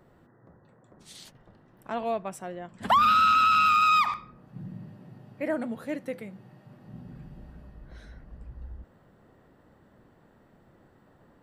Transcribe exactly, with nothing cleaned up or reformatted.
Algo va a pasar ya. ¡Ah! Era una mujer, Tekken.